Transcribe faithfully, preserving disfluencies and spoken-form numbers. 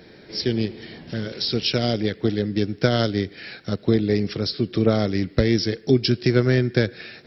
questioni eh, sociali, a quelle ambientali, a quelle infrastrutturali, il Paese oggettivamente